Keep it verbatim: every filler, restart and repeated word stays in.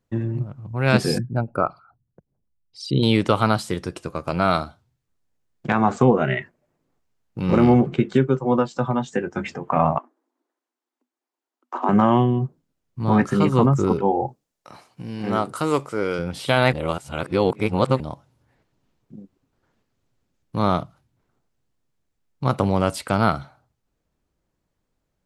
えー、まあ、俺はし、だって、なんか、親友と話してる時とかかな。いや、まあそうだね。俺もうん。結局友達と話してる時とか、かな。まあまあ、家別に話すこと族、を、うん、まあ、うん。家族知らないからさ、よう、結構の、まあ、まあ友達かな。